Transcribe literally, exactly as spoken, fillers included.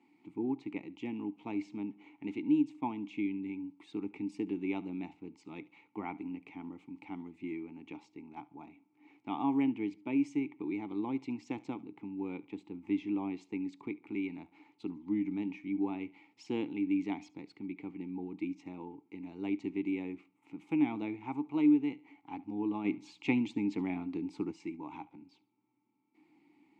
of all to get a general placement, and if it needs fine-tuning, sort of consider the other methods like grabbing the camera from camera view and adjusting that way. Now our render is basic, but we have a lighting setup that can work just to visualize things quickly in a sort of rudimentary way. Certainly these aspects can be covered in more detail in a later video. For, for now though, have a play with it, add more lights, change things around and sort of see what happens.